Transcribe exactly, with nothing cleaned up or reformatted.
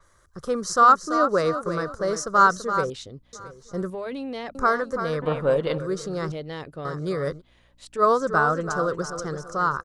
I came softly away from my place of observation, and avoiding that part of the neighborhood and wishing I had not gone near it, strolled about until it was ten o'clock.